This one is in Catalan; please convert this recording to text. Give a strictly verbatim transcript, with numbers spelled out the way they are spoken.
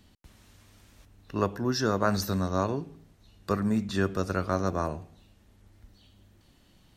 La pluja abans de Nadal, per mitja pedregada val.